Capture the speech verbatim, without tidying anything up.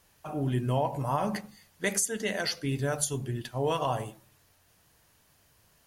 Nach Ole Nordmark wechselte er später zur Bildhauerei.